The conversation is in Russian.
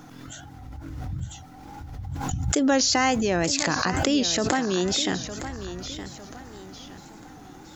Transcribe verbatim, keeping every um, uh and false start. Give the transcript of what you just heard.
Ты большая девочка, а ты еще поменьше.